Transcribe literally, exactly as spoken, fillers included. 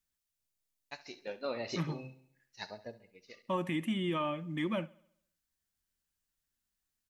Chắc chị lớn rồi nên chị cũng chả quan tâm đến cái chuyện. Ờ thế thì ờ, nếu mà